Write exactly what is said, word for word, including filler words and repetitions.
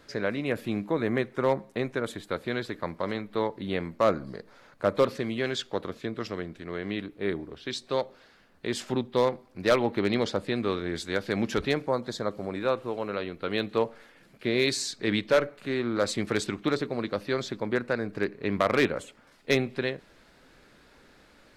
en la línea cinco de metro entre las estaciones de Campamento y Empalme, catorce millones cuatrocientos noventa y nueve mil euros. Esto es fruto de algo que venimos haciendo desde hace mucho tiempo, antes en la comunidad, luego en el ayuntamiento, que es evitar que las infraestructuras de comunicación se conviertan entre, en barreras entre